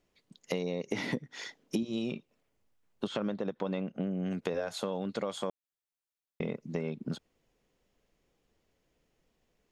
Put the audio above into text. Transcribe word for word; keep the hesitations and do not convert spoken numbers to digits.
eh, y usualmente le ponen un pedazo, un trozo de, de